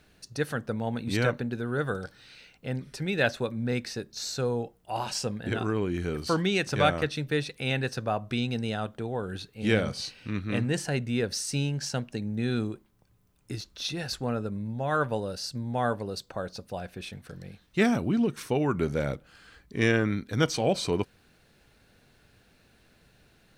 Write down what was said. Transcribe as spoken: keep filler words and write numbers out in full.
It's different the moment you yep. step into the river. And to me, that's what makes it so awesome. And it really is. For me, it's about yeah. catching fish, and it's about being in the outdoors. And, yes. Mm-hmm. And this idea of seeing something new is just one of the marvelous, marvelous parts of fly fishing for me. Yeah, we look forward to that. And and that's also the